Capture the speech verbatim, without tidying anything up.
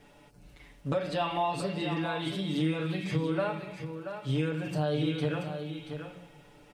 Bir jamoasi dedilarki, yerni ko'lab, yerni tagiga kirib